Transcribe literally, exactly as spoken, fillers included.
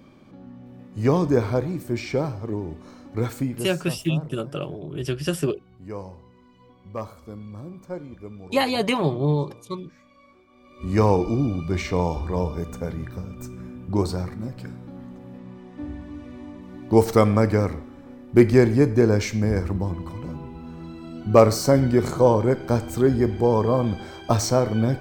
یاد حریف شهر و رفیق活躍してるってなったらもうめちゃくちゃすごい。یا بخت من طریق مراد. いやいやでももうそん یا او به شاهراه طریقت گذر نکرد. گفتم مگر به گریه دلش مهربان کنم، بر سنگ خاره قطره باران اثر نکرد.